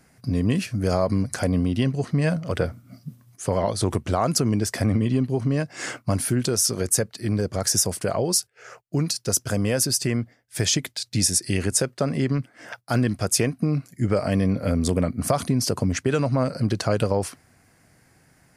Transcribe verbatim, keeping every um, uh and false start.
Nämlich, wir haben keinen Medienbruch mehr oder so geplant, zumindest keinen Medienbruch mehr. Man füllt das Rezept in der Praxissoftware aus und das Primär-System verschickt dieses E-Rezept dann eben an den Patienten über einen ähm, sogenannten Fachdienst. Da komme ich später nochmal im Detail darauf.